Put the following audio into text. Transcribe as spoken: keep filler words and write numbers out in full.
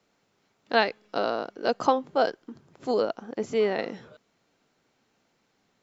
like uh the comfort food ah as in like